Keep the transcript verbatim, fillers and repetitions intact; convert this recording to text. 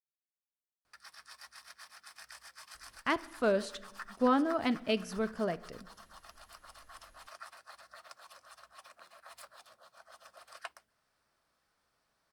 At first, guano and eggs were collected.